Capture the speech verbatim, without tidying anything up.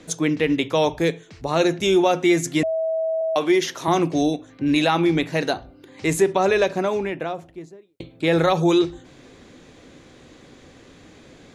Quinton de Kock Bharatiya Yuva तेज गेंदबाज आवेश खान को नीलामी में खरीदा। इससे पहले लखनऊ ने ड्राफ्ट के जरिए के एल राहुल